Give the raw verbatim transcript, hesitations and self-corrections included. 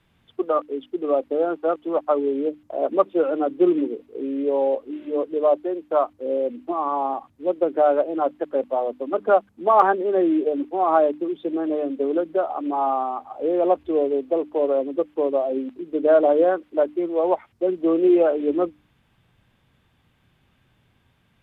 isku isku dhibaateeyaan sababtu waxa weeye ma fiicna dulmiga iyo iyo dhibaateynta muxuu ahaa wadankaaga inaad ka qayb qaadato marka ma ahan inay muxuu ahaa u sameynayaan dawladda ama iyaga laftooda dalkooda ama dadkooda ay u dadaalayaan laakiin waa wax dan gooniya iyo